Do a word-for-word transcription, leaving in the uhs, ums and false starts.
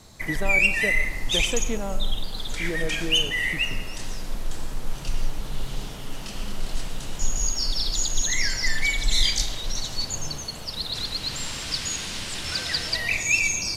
Vyzáří se desetina té energie vzduchu.